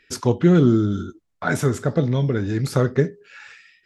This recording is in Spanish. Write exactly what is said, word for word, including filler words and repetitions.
telescopio, el... Ay, se me escapa el nombre, James, ¿sabe qué?